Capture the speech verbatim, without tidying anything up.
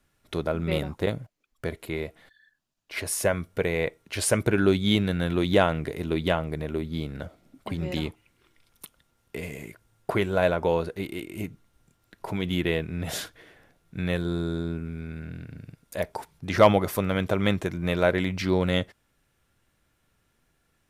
Vero. totalmente, perché c'è sempre, c'è sempre lo yin nello yang e lo yang nello yin. È Quindi vero. eh, quella è la cosa. E, e- e, come dire, nel, nel- ecco, diciamo che fondamentalmente nella religione